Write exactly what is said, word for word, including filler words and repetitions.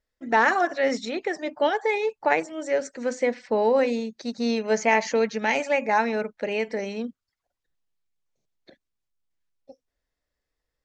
Dá outras dicas? Me conta aí quais museus que você foi e o que, que você achou de mais legal em Ouro Preto aí.